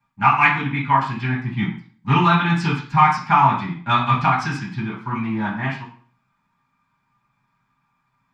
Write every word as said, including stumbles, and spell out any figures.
not likely to be carcinogenic to humans. Little evidence of toxicology, uh, of toxicity to the, from the uh, National